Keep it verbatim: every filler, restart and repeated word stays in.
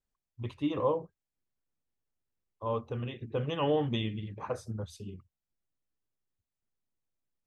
بكتير اه. اه التمرين التمرين عموما بي- بي- بيحسن النفسية.